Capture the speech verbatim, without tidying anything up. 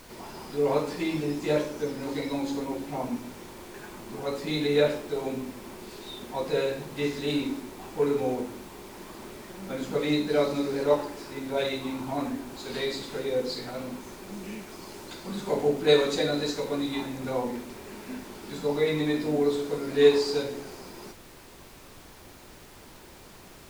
Du har ett heligt hjärte, om du en gång ska nå fram. Du har ett heligt hjärte om att det är ditt liv håller mål. Men du ska veta att när du har lagt din väg i din hand, så är det som ska göras i Herren. Och du ska få uppleva och känna att det ska få ny i din dag. Du ska gå in i mitt ord och så ska du läsa